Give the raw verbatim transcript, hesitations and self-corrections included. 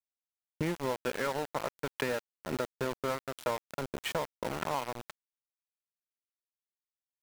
Hier wordt de euro geaccepteerd en dat veel burgers zelfs aan de shock omarmen.